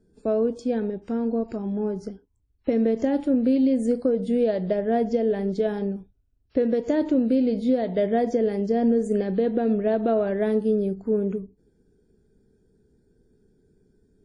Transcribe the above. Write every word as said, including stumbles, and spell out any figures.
tofauti yamepangwa pamoja. Pembe tatu mbili ziko juu ya daraja la njano. Pembe tatu mbili juu ya daraja la njano zinabeba mraba wa rangi nyekundu.